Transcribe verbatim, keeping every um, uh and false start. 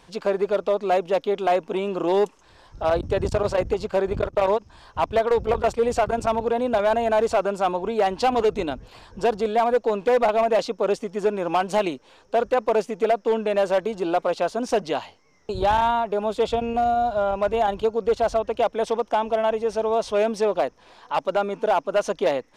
ची खरेदी करत आहोत, लाईफ जॅकेट, लाईफ रिंग, रोप इत्यादी सर्व साहित्याची खरेदी करत आहोत। आपल्याकडे उपलब्ध असलेली साधनसामुग्री आणि नव्याने येणारी साधनसामुग्री यांच्या मदतीने जर जिल्ह्यामध्ये कोणत्याही भागामध्ये अशी परिस्थिती जर निर्माण झाली तर त्या परिस्थितीला तोंड देण्यासाठी जिल्हा प्रशासन सज्ज आहे। या डेमॉन्स्ट्रेशन मध्ये आणखी एक उद्देश असा होता की आपल्यासोबत काम करणारे जे सर्व स्वयंसेवक आहेत, आपदा मित्र, आपदा सखी आहेत,